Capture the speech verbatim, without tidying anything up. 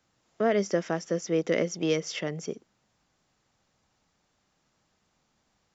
What IS The fastest Way to S B S Transit